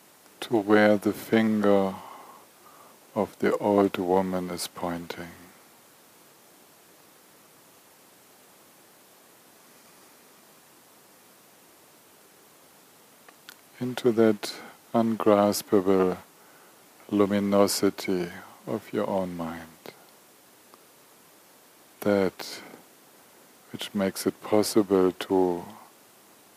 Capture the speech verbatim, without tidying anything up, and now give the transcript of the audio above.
to where the finger of the old woman is pointing. Into that ungraspable luminosity of your own mind. That which makes it possible to